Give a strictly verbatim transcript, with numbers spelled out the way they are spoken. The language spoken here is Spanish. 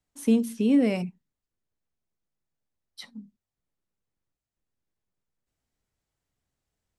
sí incide.